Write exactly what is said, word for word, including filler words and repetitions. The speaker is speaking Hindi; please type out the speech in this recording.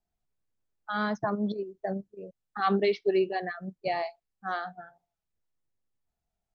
हाँ समझी समझी। हाँ, अमरीश पुरी का नाम क्या है। हाँ हाँ।